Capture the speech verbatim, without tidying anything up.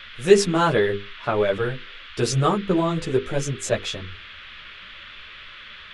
This matter, however, does not belong to the present section.